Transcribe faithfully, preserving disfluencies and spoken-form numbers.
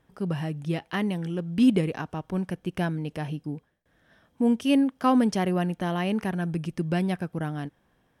kebahagiaan yang lebih dari apapun ketika menikahiku. Mungkin kau mencari wanita lain karena begitu banyak kekurangan.